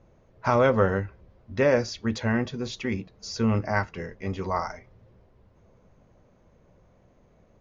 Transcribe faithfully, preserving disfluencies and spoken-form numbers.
However, Des returned to the street soon after in July.